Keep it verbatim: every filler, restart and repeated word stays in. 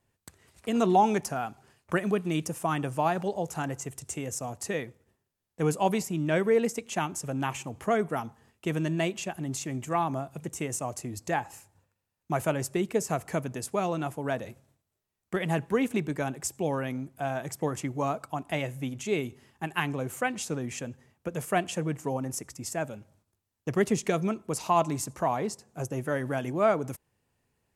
In the longer term, Britain would need to find a viable alternative to T S R two. There was obviously no realistic chance of a national programme, given the nature and ensuing drama of the T S R two's death. My fellow speakers have covered this well enough already. Britain had briefly begun exploring uh, exploratory work on A F V G, an Anglo-French solution, but the French had withdrawn in sixty-seven. The British government was hardly surprised, as they very rarely were with the